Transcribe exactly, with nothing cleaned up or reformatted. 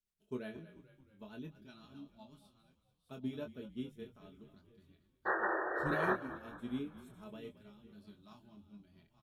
قرین والد کا نام اوس قبیلہ طیی سے تعلق رکھتے ہیں۔ قرین مہاجرین صحابہ کرام رضی اللہ عنہم میں ہیں۔